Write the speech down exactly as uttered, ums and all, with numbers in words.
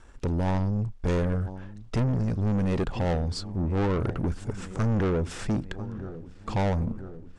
The long, bare, dimly illuminated halls roared with the thunder of feet, calling,